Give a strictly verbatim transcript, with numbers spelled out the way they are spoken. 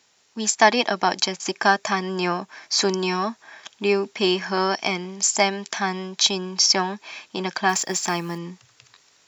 We studied about Jessica Tan Soon Neo, Liu Peihe and Sam Tan Chin Siong in the class assignment.